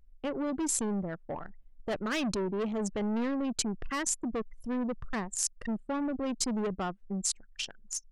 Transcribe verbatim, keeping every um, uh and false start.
It will be seen, therefore, that my duty has been merely to pass the book through the press conformably to the above instructions.